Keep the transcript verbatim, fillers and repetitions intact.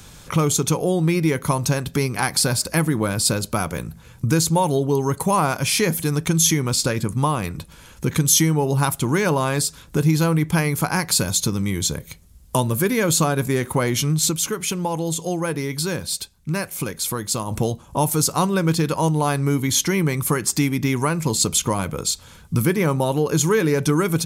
closer to all media content being accessed everywhere, says Babin. This model will require a shift in the consumer state of mind. The consumer will have to realize that he's only paying for access to the music. On the video side of the equation, subscription models already exist. Netflix, for example, offers unlimited online movie streaming for its D V D rental subscribers. The video model is really a derivative